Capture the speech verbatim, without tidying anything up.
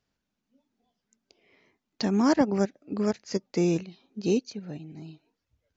тамара гварцетели дети войны